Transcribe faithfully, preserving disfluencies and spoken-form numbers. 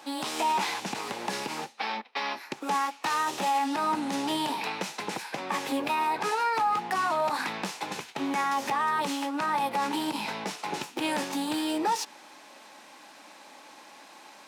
いて綿毛の実に秋めんの顔長い前髪ビューティーの